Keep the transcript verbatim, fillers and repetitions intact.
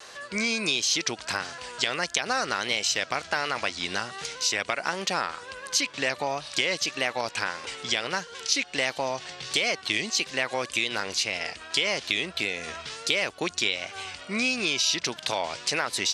니니 시죽타 양나 꺄나나네 셰바르타나바이나 셰바르앙자 찍레고 게찍레고탕 양나 찍레고 게둔찍레고 균낭체 게둔둔 게고게 니니 시죽토 지나수